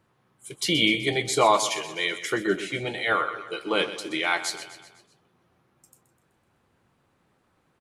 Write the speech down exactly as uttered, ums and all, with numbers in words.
Fatigue and exhaustion may have triggered human error that led to the accident.